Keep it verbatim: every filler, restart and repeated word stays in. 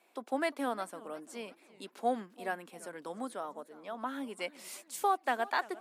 또 봄에 태어나서 그런지 이 봄이라는 계절을 너무 좋아하거든요. 막 이제 추웠다가 따뜻